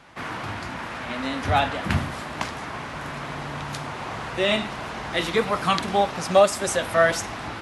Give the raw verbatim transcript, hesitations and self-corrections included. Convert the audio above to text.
And then drive down. Then, as you get more comfortable, because most of us at first